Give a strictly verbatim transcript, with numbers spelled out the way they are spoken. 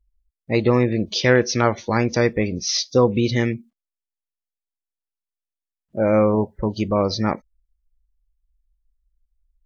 I don't even care it's not a flying type, I can still beat him. Oh, Pokeball is not